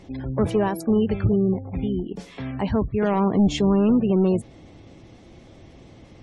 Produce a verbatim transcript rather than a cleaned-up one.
or if you ask me, the Queen Bee. I hope you're all enjoying the amazing